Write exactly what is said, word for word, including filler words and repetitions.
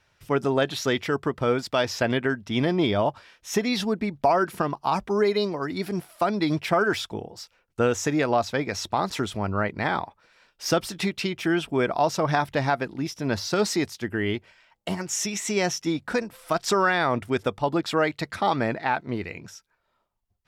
For the legislature proposed by Senator Dina Neal, cities would be barred from operating or even funding charter schools. The city of Las Vegas sponsors one right now. Substitute teachers would also have to have at least an associate's degree, and C C S D couldn't futz around with the public's right to comment at meetings.